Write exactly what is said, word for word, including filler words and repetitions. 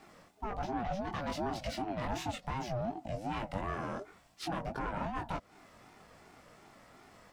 Υπολογίζουμε τα δυσμαστικές ενημερώσεις παίζουν ιδιαίτερα σημαντικό ρόλο